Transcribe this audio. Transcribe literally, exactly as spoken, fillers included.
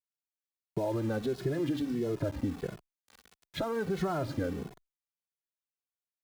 با آب نجس که نمیشه چیز دیگر رو تطهیر کرد. شرایطش رو عرض کردیم.